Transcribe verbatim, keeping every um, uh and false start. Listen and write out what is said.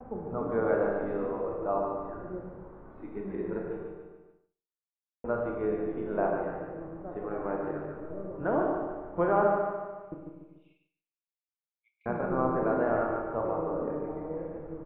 No creo que haya sido Estados Unidos, así que estoy entre ti. Así que Finlandia, siempre me pareció. ¿No? ¿Juega? Hasta Nueva Zelanda y ahora no estamos todavía.